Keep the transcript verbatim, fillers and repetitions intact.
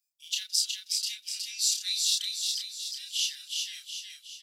Each episode we take one of these strange stories and share with you.